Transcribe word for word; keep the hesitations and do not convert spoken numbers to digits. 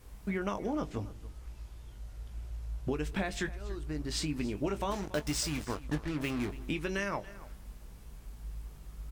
you're not one of them? What if Pastor Joe's been deceiving you? What if I'm a deceiver, deceiving you, even now?